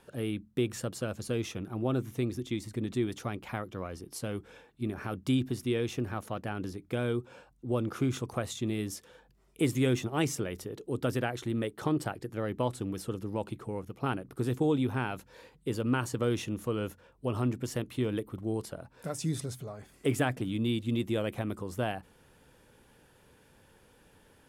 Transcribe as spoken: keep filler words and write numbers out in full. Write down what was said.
a big subsurface ocean, and one of the things that JUICE is going to do is try and characterize it. So, you know, how deep is the ocean? How far down does it go? One crucial question is, is the ocean isolated, or does it actually make contact at the very bottom with sort of the rocky core of the planet? Because if all you have is a massive ocean full of one hundred percent pure liquid water, that's useless for life. Exactly. You need you need the other chemicals there.